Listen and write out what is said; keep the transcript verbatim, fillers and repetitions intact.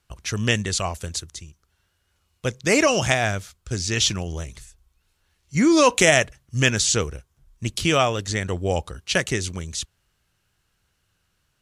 a tremendous offensive team. But they don't have positional length. You look at Minnesota, Nickeil Alexander-Walker, check his wingspan.